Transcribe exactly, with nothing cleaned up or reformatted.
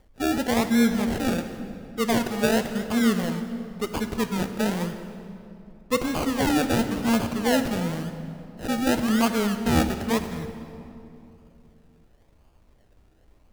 All that I did was this, without the word from anyone, that she could not bear. But as she ran about the house to wait on me, she heard her mother and father talking.